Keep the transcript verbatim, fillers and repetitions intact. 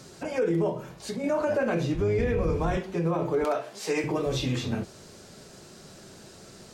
何よりも次の方が自分よりもうまいっていうのはこれは成功の印なんです。